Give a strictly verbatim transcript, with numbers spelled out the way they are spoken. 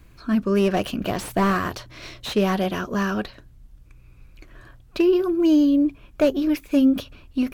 I believe I can guess that, she added out loud. Do you mean that you think you